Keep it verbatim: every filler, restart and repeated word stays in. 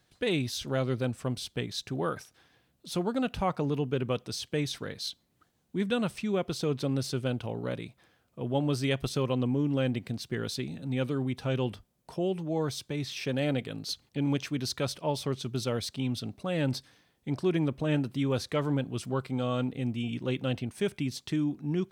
space rather than from space to Earth. So we're going to talk a little bit about the space race. We've done a few episodes on this event already. Uh, one was the episode on the moon landing conspiracy, and the other we titled Cold War Space Shenanigans, in which we discussed all sorts of bizarre schemes and plans, including the plan that the U S government was working on in the late nineteen fifties to nuke